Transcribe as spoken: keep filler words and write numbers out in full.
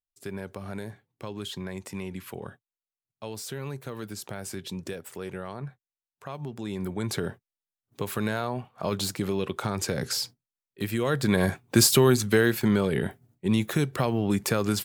Nebahane, published in nineteen eighty-four. I will certainly cover this passage in depth later on, probably in the winter, but for now, I'll just give a little context. If you are Dene, this story is very familiar, and you could probably tell this